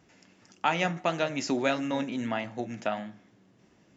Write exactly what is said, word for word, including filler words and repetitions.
Ayam Panggang is well known in my hometown